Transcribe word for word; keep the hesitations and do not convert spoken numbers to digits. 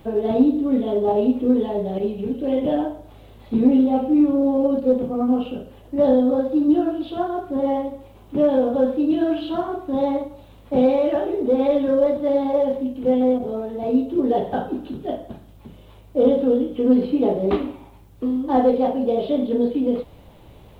Lähi tulee, lähi tulee, lähi tulee. Sur la plus haute branche, le rossignol chantait, le rossignol chantait, et des l'ouest si clair, lähi tulee, lähi tulee. Et je me suis lavé. Avec la pluie des chaînes, je me suis laissé.